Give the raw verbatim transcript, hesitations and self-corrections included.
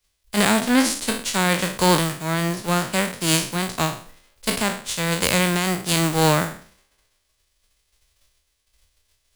and Artemis took charge of Golden Horns while Heracles went off to capture the Erymanthean war.